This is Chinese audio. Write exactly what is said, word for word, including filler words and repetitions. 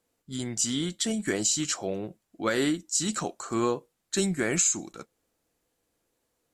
隐棘真缘吸虫为棘口科真缘属的动物。